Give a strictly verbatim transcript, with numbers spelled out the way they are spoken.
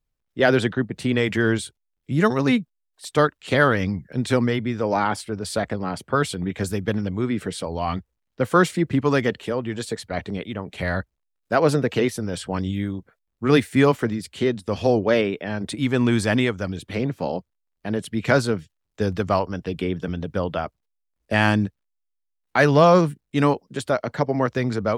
yeah, there's a group of teenagers. You don't really start caring until maybe the last or the second last person because they've been in the movie for so long. The first few people that get killed, you're just expecting it. You don't care. That wasn't the case in this one. You really feel for these kids the whole way, and to even lose any of them is painful. And it's because of the development they gave them and the buildup. And I love, you know, just a, a couple more things about